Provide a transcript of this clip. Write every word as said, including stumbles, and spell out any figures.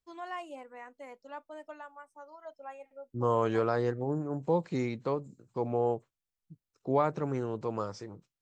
tú no la hierves antes de, tú la pones con la masa dura, o tú la hierves un No, poquito yo más. la hiervo un, un poquito, como cuatro minutos máximo.